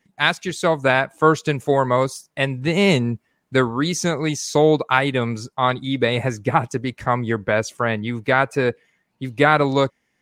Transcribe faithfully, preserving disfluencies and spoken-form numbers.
Ask yourself that first and foremost, and then the recently sold items on eBay has got to become your best friend. You've got to, you've got to look